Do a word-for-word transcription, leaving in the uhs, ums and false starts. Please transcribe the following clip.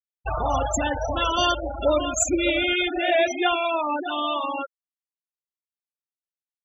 تا چشمم خورشید جانان